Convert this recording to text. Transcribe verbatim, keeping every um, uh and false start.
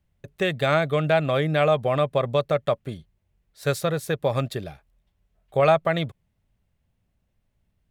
କେତେ ଗାଁ'ଗଣ୍ଡା ନଈନାଳ ବଣପର୍ବତ ଟପି, ଶେଷରେ ସେ ପହଞ୍ଚିଲା, କଳାପାଣି